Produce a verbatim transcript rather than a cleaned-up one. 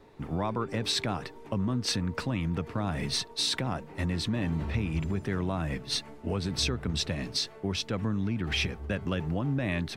Robert F. Scott, Amundsen claimed the prize. Scott and his men paid with their lives. Was it circumstance or stubborn leadership that led one man to